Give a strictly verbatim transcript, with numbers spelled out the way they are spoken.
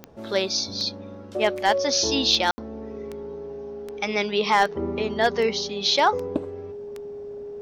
places. Yep, that's a seashell. And then we have another seashell.